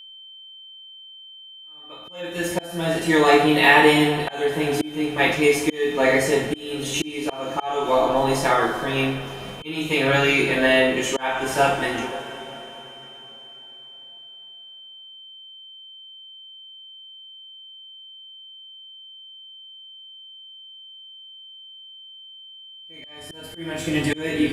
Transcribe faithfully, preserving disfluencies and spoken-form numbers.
But play with this, customize it to your liking, add in other things you think might taste good. Like I said, beans, cheese, avocado, guacamole, sour cream, anything really, and then just wrap this up and enjoy. Okay guys, so that's pretty much going to do it. You